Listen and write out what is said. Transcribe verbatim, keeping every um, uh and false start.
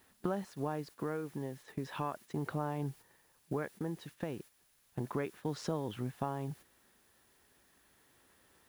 Bless wise groveners whose hearts incline, workmen to faith, and grateful souls refine.